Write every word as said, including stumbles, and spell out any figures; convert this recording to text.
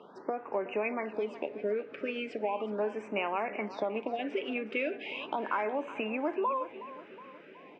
Facebook or join my Facebook group, please, Robin Moses Nail Art, and show me the ones that you do, and I will see you with more.